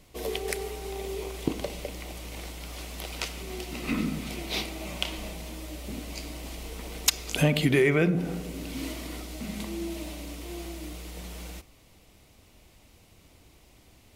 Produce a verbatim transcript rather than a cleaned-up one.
Thank you, David.